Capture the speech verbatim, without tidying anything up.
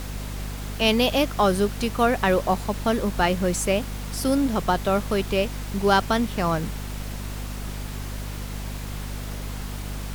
এনে এক অযুক্তিকৰ আৰু অসফল উপায় হৈছে চূণ ধঁপাতৰ সৈতে গুৱাপাণ সেৱন।